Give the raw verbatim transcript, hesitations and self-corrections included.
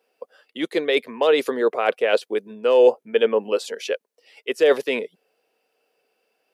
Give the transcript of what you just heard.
You can make money from your podcast with no minimum listenership. It's everything